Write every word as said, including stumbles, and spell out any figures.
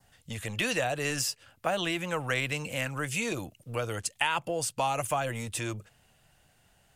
You can do that is by leaving a rating and review, whether it's Apple, Spotify, or YouTube.